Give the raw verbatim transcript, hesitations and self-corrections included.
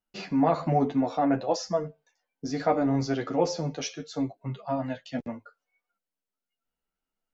Mahmoud Mohammed Osman. Sie haben unsere große Unterstützung und Anerkennung.